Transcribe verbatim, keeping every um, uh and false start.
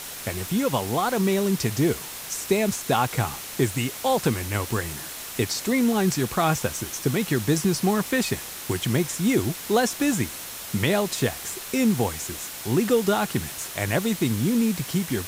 And if you have a lot of mailing to do, Stamps dot com is the ultimate no-brainer. It streamlines your processes to make your business more efficient, which makes you less busy. Mail checks, invoices, legal documents, and everything you need to keep your